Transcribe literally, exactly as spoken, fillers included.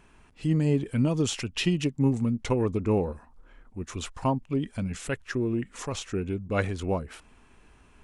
He made another strategic movement toward the door, which was promptly and effectually frustrated by his wife.